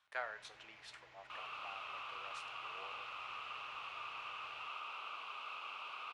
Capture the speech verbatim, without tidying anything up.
guards at least were not gone mad like the rest of the order.